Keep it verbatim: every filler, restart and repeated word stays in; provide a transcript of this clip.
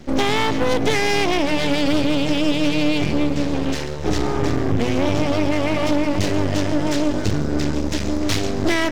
every day. Yeah. Now